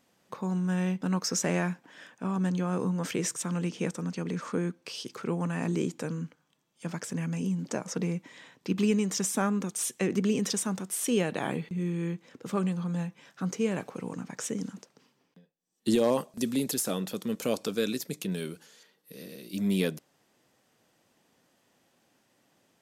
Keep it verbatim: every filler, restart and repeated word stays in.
Kommer man också säga, ja men jag är ung och frisk, sannolikheten att jag blir sjuk i corona är liten, jag vaccinerar mig inte. Alltså det, det, blir en intressant att, det blir intressant att se där hur befolkningen kommer hantera coronavaccinet. Ja, det blir intressant för att man pratar väldigt mycket nu eh, i med